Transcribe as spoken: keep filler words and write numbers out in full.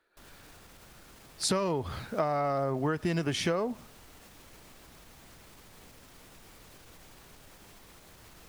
So, uh, we're at the end of the show.